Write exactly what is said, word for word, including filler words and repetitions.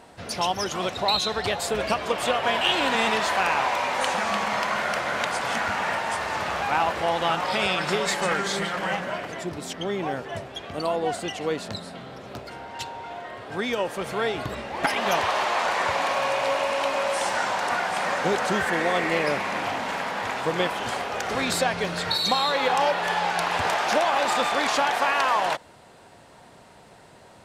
Chalmers with a crossover, gets to the cup, flips it up and in, and is fouled. Foul called on Payne, his first. To the screener in all those situations. Rio for three. Bingo. Good two for one there for Memphis. Three seconds. Mario draws the three-shot foul.